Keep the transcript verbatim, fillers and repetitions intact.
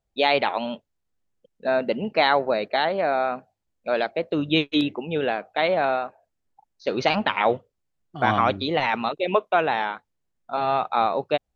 giai đoạn uh, đỉnh cao về cái uh, gọi là cái tư duy cũng như là cái uh, sự sáng tạo, và à. họ chỉ làm ở cái mức đó là uh, uh, ok